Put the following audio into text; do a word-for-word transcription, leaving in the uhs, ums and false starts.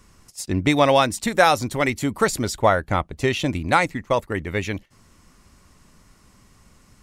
In B one oh one's two thousand twenty-two Christmas Choir Competition, the ninth through twelfth grade division.